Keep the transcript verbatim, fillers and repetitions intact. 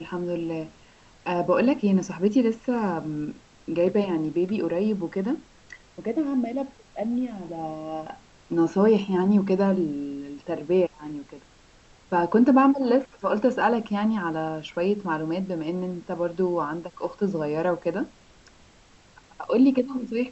الحمد لله. أه بقولك ايه، انا صاحبتي لسه م، جايبه يعني بيبي قريب وكده، وكده عماله بتسالني على نصايح يعني وكده للتربيه يعني وكده. فكنت بعمل ليست، فقلت اسالك يعني على شويه معلومات بما ان انت برضو عندك اخت صغيره وكده. قولي كده نصايح